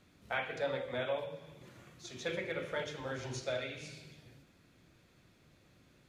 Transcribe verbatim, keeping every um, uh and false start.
academic medal, certificate of French immersion studies,